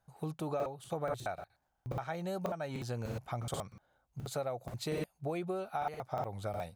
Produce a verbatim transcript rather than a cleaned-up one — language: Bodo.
हुलथुगाव सबाय बाजार बाहायनो बानायो जोङो फांसन बोसोराव खनसे बयबो आइ आफा रंजानाय